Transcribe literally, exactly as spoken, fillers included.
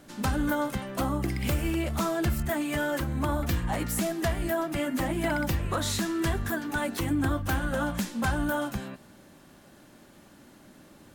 Ballo, oh hey olif tayyormo, ayb senda yo menda yo, boshimni qilmagin o ballo, ballo.